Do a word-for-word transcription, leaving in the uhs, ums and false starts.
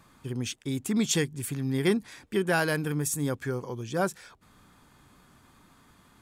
girmiş eğitim içerikli filmlerin bir değerlendirmesini yapıyor olacağız.